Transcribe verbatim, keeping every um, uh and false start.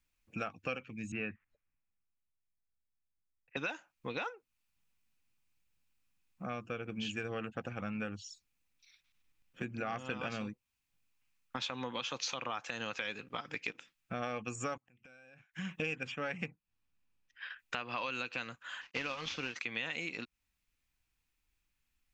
لا، طارق بن زياد. ايه ده بجد؟ اه، طارق بن زياد هو اللي فتح الأندلس في العصر آه عشان الأموي. عشان ما بقاش اتسرع تاني واتعدل بعد كده. اه بالظبط انت. اهدى شوية. طب هقول لك انا، ايه العنصر الكيميائي